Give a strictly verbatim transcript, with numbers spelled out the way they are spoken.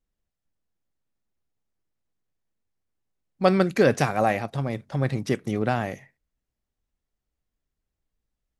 มันมันเกิดจากอะไรครับทำไมทำไมถึงเจ็บนิ้วได้